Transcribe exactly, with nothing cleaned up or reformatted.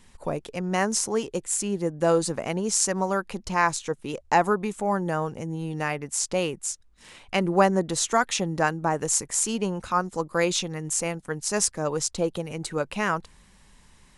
earthquake immensely exceeded those of any similar catastrophe ever before known in the United States, and when the destruction done by the succeeding conflagration in San Francisco is taken into account,